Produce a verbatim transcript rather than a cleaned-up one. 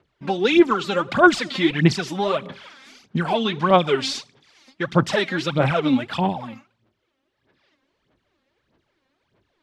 believers that are persecuted. And he says, look, you're holy brothers. You're partakers of a heavenly calling.